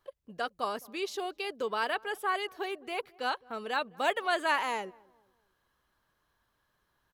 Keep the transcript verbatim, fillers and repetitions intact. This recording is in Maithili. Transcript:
द कॉस्बी शो के दोबारा प्रसारित होइत देखि कऽ हमरा बड्ड मजा आयल।